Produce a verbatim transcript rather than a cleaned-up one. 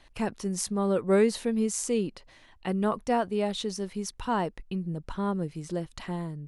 Captain Smollett rose from his seat and knocked out the ashes of his pipe in the palm of his left hand.